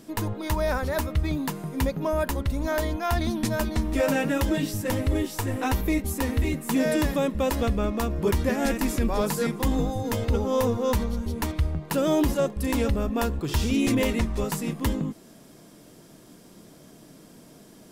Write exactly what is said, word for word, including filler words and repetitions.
You took me where I never been. You make my heart go ting-a-ling-a-ling-a-ling. Girl, I don't wish say, wish say, I fit say, fit say. You too fine past my mama, but that is impossible. No, thumbs up to your mama, cause she made it possible.